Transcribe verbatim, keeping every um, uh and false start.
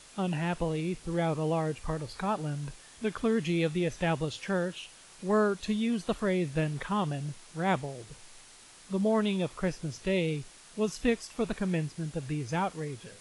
Unhappily, throughout a large part of Scotland, the clergy of the established church were, to use the phrase then common, rabbled. The morning of Christmas Day was fixed for the commencement of these outrages.